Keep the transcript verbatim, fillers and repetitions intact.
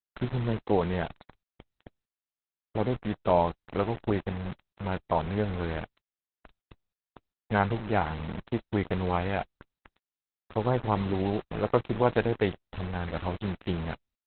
คือคุณไมโกะเนี่ยเราได้ติดต่อแล้วก็คุยกันมาต่อเนื่องเลยอะงานทุกอย่างที่คุยกันไว้อะเขาก็ให้ความรู้แล้วก็คิดว่าจะได้ไปทำงานกับเขาจริงๆอะ